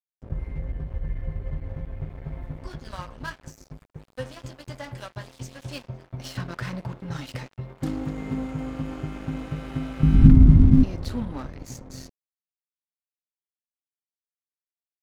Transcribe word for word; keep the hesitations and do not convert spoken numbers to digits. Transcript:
Guten Morgen, Max. Bewerte bitte dein körperliches Befinden. Ich habe keine guten Neuigkeiten. Ihr Tumor ist